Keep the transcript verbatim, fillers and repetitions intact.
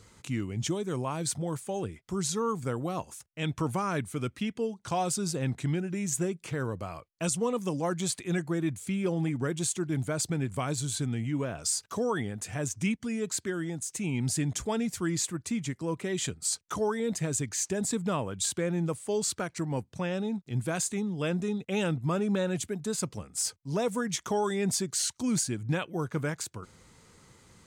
You enjoy their lives more fully, preserve their wealth, and provide for the people, causes, and communities they care about. As one of the largest integrated fee-only registered investment advisors in the U S, Corient has deeply experienced teams in twenty-three strategic locations. Corient has extensive knowledge spanning the full spectrum of planning, investing, lending, and money management disciplines. Leverage Corient's exclusive network of experts.